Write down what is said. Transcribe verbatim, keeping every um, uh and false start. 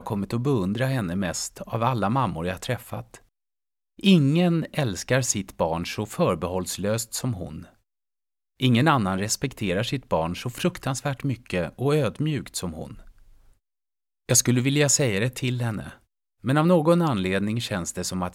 kommit att beundra henne mest av alla mammor jag träffat. Ingen älskar sitt barn så förbehållslöst som hon. Ingen annan respekterar sitt barn så fruktansvärt mycket och ödmjukt som hon. Jag skulle vilja säga det till henne, men av någon anledning känns det som att